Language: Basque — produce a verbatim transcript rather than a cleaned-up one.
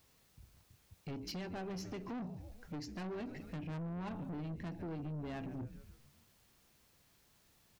Etxea babesteko, kristauek erramua bedeinkatu egin behar du.